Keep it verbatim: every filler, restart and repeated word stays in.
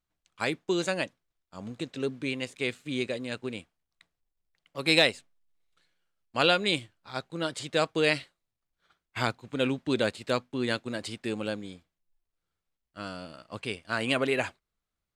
hyper sangat. Ha, mungkin terlebih Nescafe agaknya aku ni. Okay guys. Malam ni, aku nak cerita apa eh? Ha, aku pernah lupa dah cerita apa yang aku nak cerita malam ni. Ha, okay, ha, ingat balik dah.